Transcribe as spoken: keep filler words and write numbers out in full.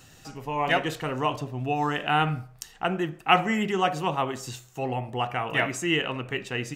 before, and yep. they just kind of rocked up and wore it. Um, and they, I really do like as well how it's just full on blackout. Like yep. you see it on the picture, you see